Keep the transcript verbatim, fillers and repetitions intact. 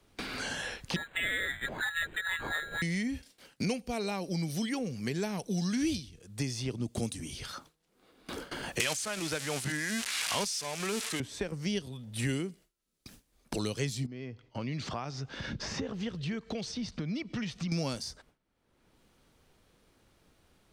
Non pas là où nous voulions, mais là où lui désire nous conduire. Et enfin, nous avions vu ensemble que servir Dieu, pour le résumer en une phrase, servir Dieu consiste ni plus ni moins